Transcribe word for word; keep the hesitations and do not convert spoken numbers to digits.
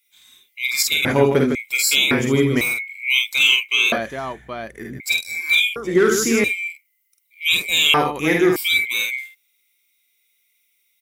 I hope in the scenes we made. But, out, but you're seeing how Andrew